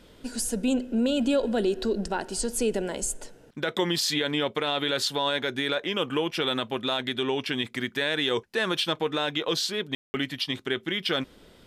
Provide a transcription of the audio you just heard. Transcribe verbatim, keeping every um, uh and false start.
vsebin medijev v letu dva tisoč sedemnajst. Da komisija ni opravila svojega dela in odločala na podlagi določenih kriterijev, temveč na podlagi osebnih političnih prepričanj,